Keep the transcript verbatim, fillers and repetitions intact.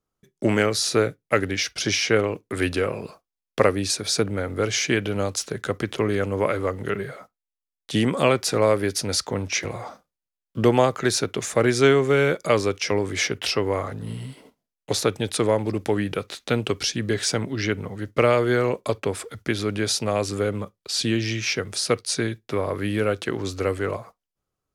Umyl se a když přišel, viděl. Praví se v sedmém verši jedenácté kapitoly Janova evangelia. Tím ale celá věc neskončila. Domákli se to farizejové a začalo vyšetřování. Ostatně, co vám budu povídat, tento příběh jsem už jednou vyprávěl, a to v epizodě s názvem S Ježíšem v srdci tvá víra tě uzdravila.